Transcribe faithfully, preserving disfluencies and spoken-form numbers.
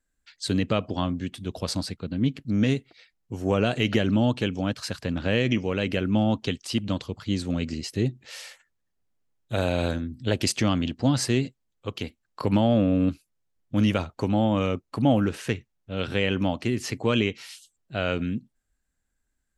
Ce n'est pas pour un but de croissance économique, mais voilà également quelles vont être certaines règles, voilà également quels types d'entreprises vont exister. Euh, la question à mille points, c'est OK, comment on, on y va? Comment, euh, comment on le fait euh, réellement? C'est quoi les... Euh,